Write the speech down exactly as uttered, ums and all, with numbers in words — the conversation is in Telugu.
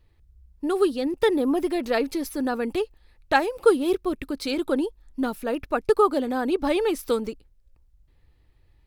నువ్వు ఎంత నెమ్మదిగా డ్రైవ్ చేస్తున్నావంటే, టైంకు ఎయిర్పోర్టుకు చేరుకొని నా ఫ్లైట్ పట్టుకోగలనా అని భయమేస్తోంది.